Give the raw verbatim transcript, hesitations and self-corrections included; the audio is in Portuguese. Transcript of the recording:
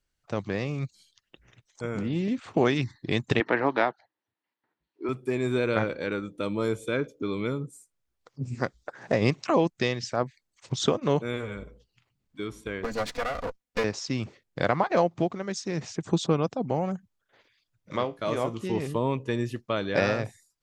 também. Ah, E foi. Entrei pra jogar. o tênis era, Ah, era do tamanho certo, pelo menos? É, entrou o tênis, sabe? Funcionou. Ah, deu Mas eu certo. acho que era. É, sim. Era maior um pouco, né? Mas se, se funcionou, tá bom, né? Mas A o calça pior do que. fofão, tênis de É. palhaço.